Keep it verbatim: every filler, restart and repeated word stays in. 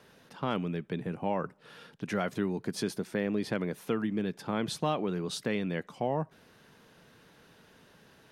time when they've been hit hard. The drive-thru will consist of families having a thirty-minute time slot where they will stay in their car